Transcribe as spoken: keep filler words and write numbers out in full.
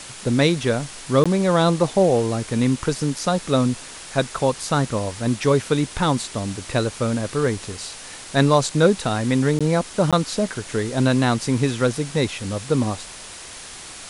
The Major, roaming around the hall like an imprisoned cyclone, had caught sight of and joyfully pounced on the telephone apparatus, and lost no time in ringing up the Hunt secretary and announcing his resignation of the master.